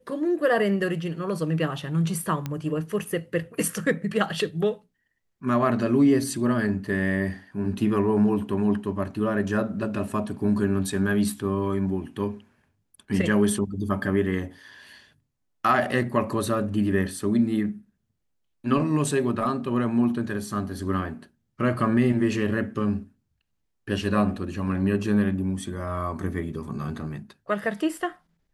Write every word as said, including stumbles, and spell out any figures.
comunque la rende originale. Non lo so, mi piace, non ci sta un motivo e forse è per questo che mi piace, boh. Ma guarda, lui è sicuramente un tipo proprio molto molto particolare già da- dal fatto che comunque non si è mai visto in volto, quindi già Sì. questo ti fa capire ah, è qualcosa di diverso, quindi non lo seguo tanto, però è molto interessante sicuramente. Però ecco, a me invece il rap piace tanto, diciamo, è il mio genere di musica preferito fondamentalmente. Qualche artista?